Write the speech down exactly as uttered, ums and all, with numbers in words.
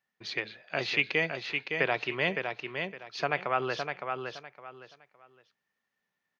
Així que, així que, per aquí me, per aquí me, s'han acabat les, s'han acabat les, s'han acabat les, s'han acabat les.